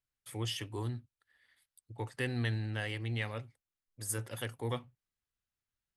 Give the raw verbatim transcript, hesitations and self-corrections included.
في وش الجون، وكورتين من يمين يامال، بالذات آخر كورة.